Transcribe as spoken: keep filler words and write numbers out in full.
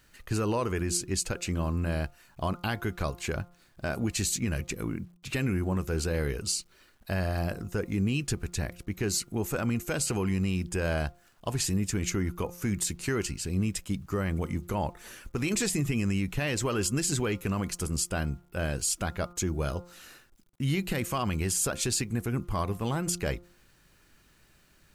because a lot of it is is touching on uh, on agriculture, uh, which is, you know, generally one of those areas uh, that you need to protect. Because, well, I mean, first of all, you need uh, obviously you need to ensure you've got food security, so you need to keep growing what you've got. But the interesting thing in the U K as well is, and this is where economics doesn't stand uh, stack up too well, U K farming is such a significant part of the landscape.